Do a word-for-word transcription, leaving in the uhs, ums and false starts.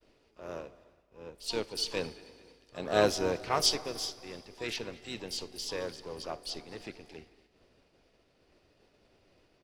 uh, uh, surface film. And as a consequence, the interfacial impedance of the cells goes up significantly.